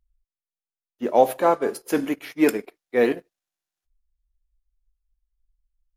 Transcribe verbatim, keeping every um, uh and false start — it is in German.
Die Aufgabe ist ziemlich schwierig, gell?